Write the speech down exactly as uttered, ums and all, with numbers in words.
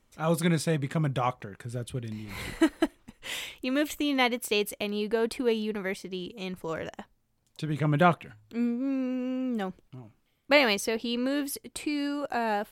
I was going to say become a doctor because that's what Indians do. You move to the United States and you go to a university in Florida. To become a doctor? Mm, no. Oh. But anyway, so he moves to uh,